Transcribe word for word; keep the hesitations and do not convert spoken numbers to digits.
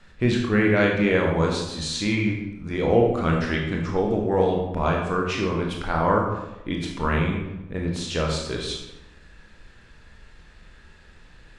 His great idea was to see the old country control the world by virtue of its power, its brain, and its justice.